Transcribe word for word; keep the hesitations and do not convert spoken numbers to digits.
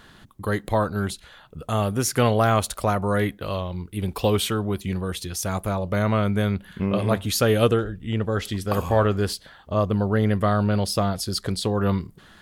great partners. Uh, this is going to allow us to collaborate um, even closer with University of South Alabama, and then, mm-hmm. uh, like you say, other universities that are part of this, uh, the Marine Environmental Sciences Consortium.